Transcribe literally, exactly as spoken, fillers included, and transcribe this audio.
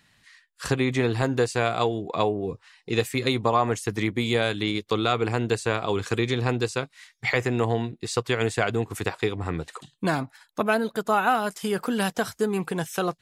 خريجين الهندسة أو أو إذا في أي برامج تدريبية لطلاب الهندسة أو لخريجين الهندسة بحيث أنهم يستطيعون يساعدونكم في تحقيق مهمتكم؟ نعم، طبعا القطاعات هي كلها تخدم يمكن الثلاث